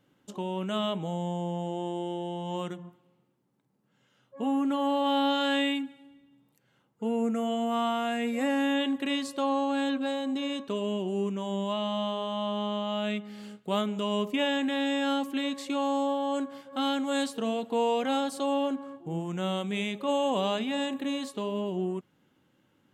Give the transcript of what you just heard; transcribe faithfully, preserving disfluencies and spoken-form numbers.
con amor. Uno hay, uno hay en Cristo el bendito, uno hay. Cuando viene aflicción a nuestro corazón, un amigo hay en Cristo.